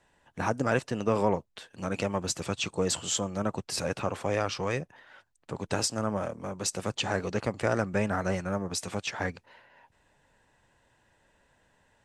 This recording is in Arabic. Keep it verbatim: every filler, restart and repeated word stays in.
لحد ما عرفت ان ده غلط، ان انا كده ما بستفادش كويس، خصوصا ان انا كنت ساعتها رفيع شويه. فكنت حاسس ان انا ما, ما بستفادش حاجه، وده كان فعلا باين عليا ان انا ما بستفادش حاجه.